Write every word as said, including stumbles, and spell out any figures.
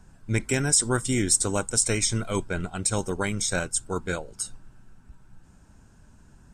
McGuinness refused to let the station open until the rain sheds were built.